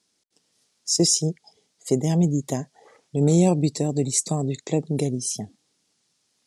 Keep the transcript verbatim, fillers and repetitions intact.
Ceci fait d'Hermedita le meilleur buteur de l'histoire du club galicien.